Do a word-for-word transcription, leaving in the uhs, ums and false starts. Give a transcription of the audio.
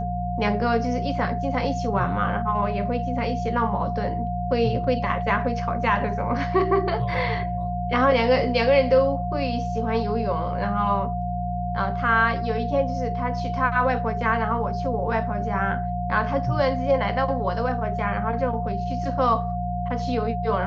两个就是一场经常一起玩嘛，然后也会经常一起闹矛盾，会会打架会吵架这种。哦然后两个两个人都会喜欢游泳，然后呃他有一天就是他去他外婆家，然后我去我外婆家，然后他突然之间来到我的外婆家，然后就回去之后他去游泳，然